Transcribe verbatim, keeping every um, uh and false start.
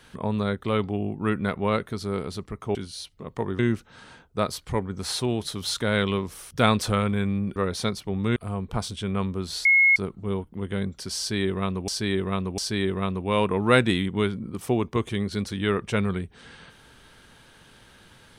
on their global route network as a as a precaution is probably move. That's probably the sort of scale of downturn in very sensible move. Um, passenger numbers that we'll, we're going to see around the see around the see around the world already with the forward bookings into Europe generally.